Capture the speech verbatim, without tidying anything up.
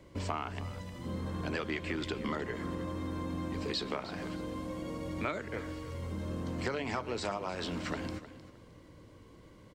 Fine. And they'll be accused of murder if they survive. Murder? Killing helpless allies and friends.